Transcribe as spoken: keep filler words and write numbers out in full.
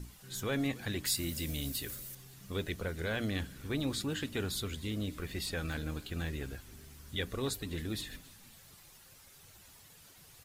С вами Алексей Дементьев. В этой программе вы не услышите рассуждений профессионального киноведа. Я просто делюсь